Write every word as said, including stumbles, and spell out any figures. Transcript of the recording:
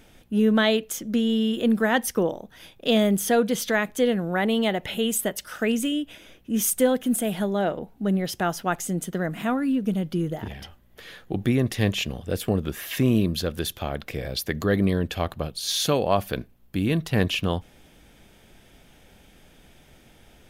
You might be in grad school and so distracted and running at a pace that's crazy, you still can say hello when your spouse walks into the room. How are you going to do that? Yeah. Well, be intentional. That's one of the themes of this podcast that Greg and Erin talk about so often. Be intentional.